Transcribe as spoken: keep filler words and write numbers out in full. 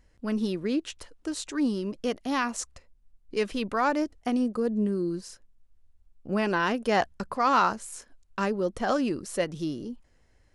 When he reached the stream, it asked if he brought it any good news. "When I get across, I will tell you," said he.